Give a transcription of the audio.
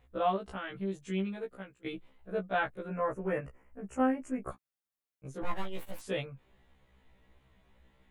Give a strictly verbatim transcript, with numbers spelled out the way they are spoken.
but all the time he was dreaming of the country at the back of the north wind and trying to recall things that were used to sing.